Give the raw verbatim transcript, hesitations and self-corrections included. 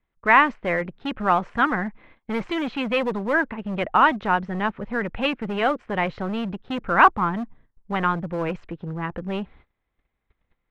grass there to keep her all summer, and as soon as she is able to work I can get odd jobs enough with her to pay for the oats that I shall need to keep her up on," went on the boy, speaking rapidly.